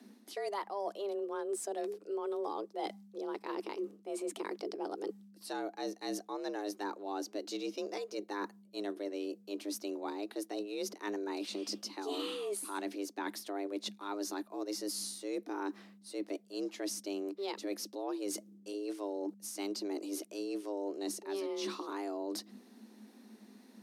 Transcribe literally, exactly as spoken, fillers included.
through that all in in one sort of monologue that you're like, oh, okay, there's his character development. So as as on the nose that was, but did you think they did that in a really interesting way? Because they used animation to tell yes. part of his backstory, which I was like, oh, this is super, super interesting yeah. to explore his evil sentiment, his evilness as yeah. a child.